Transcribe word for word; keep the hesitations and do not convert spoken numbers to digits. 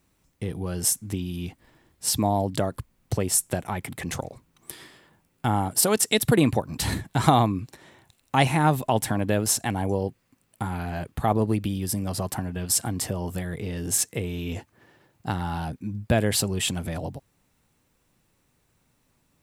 It was the small, dark place that I could control. Uh, so it's it's pretty important. Um, I have alternatives, and I will uh, probably be using those alternatives until there is a uh, better solution available.